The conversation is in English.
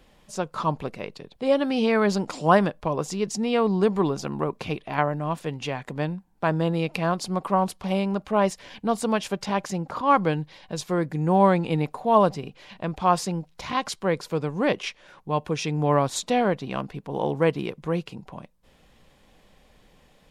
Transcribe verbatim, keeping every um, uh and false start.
So complicated. The enemy here isn't climate policy, it's neoliberalism, wrote Kate Aronoff in Jacobin. By many accounts, Macron's paying the price not so much for taxing carbon as for ignoring inequality and passing tax breaks for the rich while pushing more austerity on people already at breaking point.